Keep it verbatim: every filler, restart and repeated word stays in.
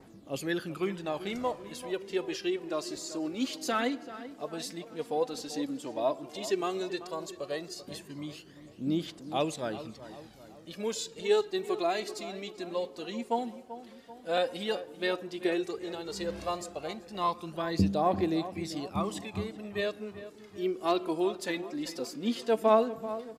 Aus welchen Gründen auch immer. Es wird hier beschrieben, dass es so nicht sei, aber es liegt mir vor, dass es eben so war. Und diese mangelnde Transparenz ist für mich nicht ausreichend. Ich muss hier den Vergleich ziehen mit dem Lotteriefonds. Äh, hier werden die Gelder in einer sehr transparenten Art und Weise dargelegt, wie sie ausgegeben werden. Im Alkoholzentel ist das nicht der Fall.